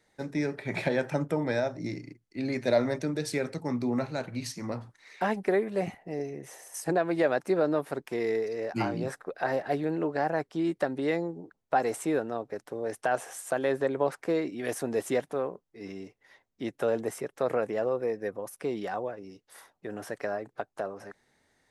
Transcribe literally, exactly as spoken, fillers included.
sentido que, que haya tanta humedad y, y literalmente un desierto con dunas larguísimas. Ah, increíble. Eh, suena muy llamativo, ¿no? Porque eh, había Y escu- hay, hay un lugar aquí también parecido, ¿no? Que tú estás, sales del bosque y ves un desierto y, y todo el desierto rodeado de, de bosque y agua y, y uno se queda impactado.